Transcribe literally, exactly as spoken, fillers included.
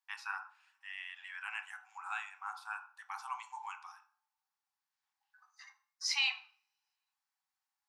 esa, eh, libera energía acumulada y demás. O sea, ¿te pasa lo mismo con el pádel? Sí.